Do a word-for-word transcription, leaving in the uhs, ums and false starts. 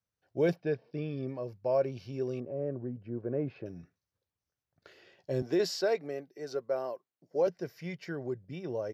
with the theme of body healing and rejuvenation. And this segment is about what the future would be like